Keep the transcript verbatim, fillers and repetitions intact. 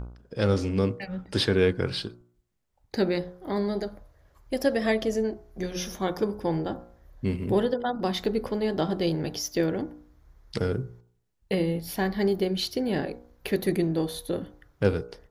En azından Evet. dışarıya karşı. Tabii, anladım. Ya tabii herkesin görüşü farklı bu konuda. Hı hı. Bu arada ben başka bir konuya daha değinmek istiyorum. Evet. Ee, sen hani demiştin ya kötü gün dostu. Evet.